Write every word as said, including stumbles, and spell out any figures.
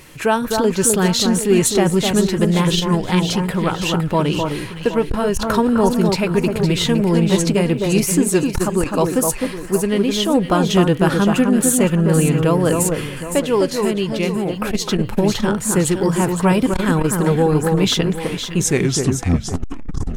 Draft legislation for the establishment of a national anti-corruption body. The proposed Commonwealth Integrity Commission will investigate abuses of public office with an initial budget of one hundred seven million dollars. Federal Attorney General Christian Porter says it will have greater powers than a Royal Commission. He says